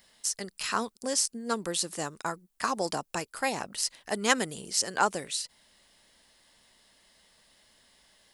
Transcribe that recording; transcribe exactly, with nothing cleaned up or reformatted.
and countless numbers of them are gobbled up by crabs, anemones, and others.